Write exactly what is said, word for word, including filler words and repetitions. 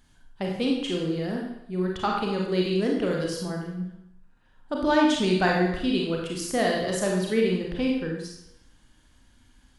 I think, Julia, you were talking of Lady Lindore this morning. Oblige me by repeating what you said as I was reading the papers.